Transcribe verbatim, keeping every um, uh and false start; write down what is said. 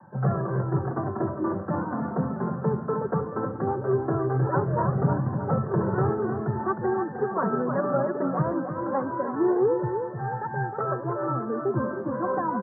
Mọi người năm mới bình an, vạn sự như ý. Các em chúc mọi gia hàng những cái gì thì không đồng.